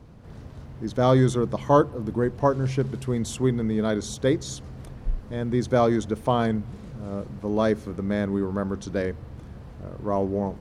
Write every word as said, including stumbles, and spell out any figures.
These values are at the heart of the great partnership between Sweden and the United States, and these values define uh, the life of the man we remember today, uh, Raoul Warrant.